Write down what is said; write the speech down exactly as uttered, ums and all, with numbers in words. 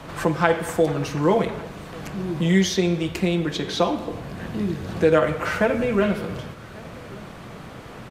from high-performance rowing mm. using the Cambridge example mm. that are incredibly relevant